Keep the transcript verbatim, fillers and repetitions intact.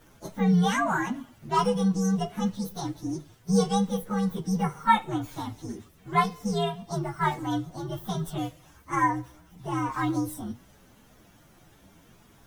From now on, rather than being the country stampede, the event is going to be the Heartland Stampede, right here in the heartland, in the center of the, our nation.